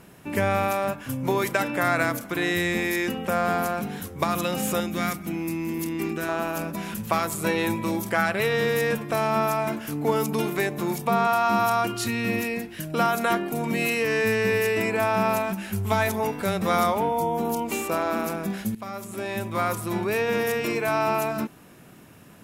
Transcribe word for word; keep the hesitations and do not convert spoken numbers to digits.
Boi da cara preta, balançando a bunda, fazendo careta, quando o vento bate lá na cumieira, vai roncando a onça, fazendo a zoeira.